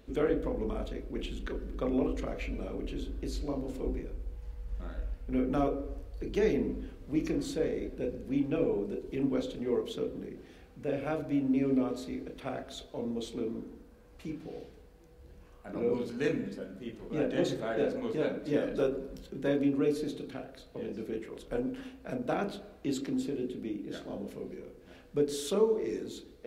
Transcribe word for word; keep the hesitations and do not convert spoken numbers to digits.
very problematic, which has got, got a lot of traction now, which is Islamophobia. Right. You know, now, again, we can say that we know that in Western Europe, certainly, there have been neo-Nazi attacks on Muslim people. And on Muslims and people yeah, identified yeah, as Muslims. Yeah, yeah, yes. that there have been racist attacks on yes. individuals. And, and that is considered to be Islamophobia. Yeah. But so is